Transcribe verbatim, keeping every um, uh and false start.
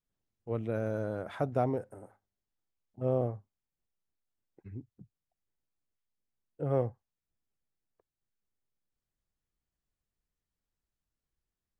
ولا حد عامل؟ اه. اه.